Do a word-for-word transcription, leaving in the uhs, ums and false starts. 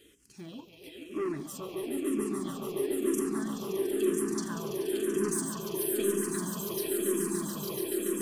Okay. Alright, so now this card here is the Tower. This is a thing, this is a thing, this is a thing, this